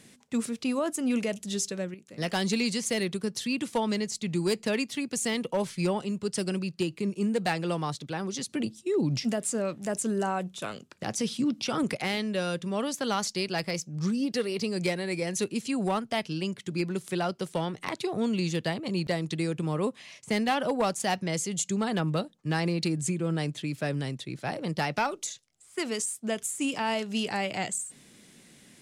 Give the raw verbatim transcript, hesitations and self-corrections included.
two hundred fifty words and you'll get the gist of everything. Like Anjali just said, it took her three to four minutes to do it. thirty-three percent of your inputs are going to be taken in the Bangalore Master Plan, which is pretty huge. That's a that's a large chunk. That's a huge chunk. And uh, tomorrow is the last date, like I reiterating again and again. So if you want that link to be able to fill out the form at your own leisure time, anytime today or tomorrow, send out a WhatsApp message to my number, nine eight eight zero nine three five nine three five, and type out CIVIS. That's C I V I S.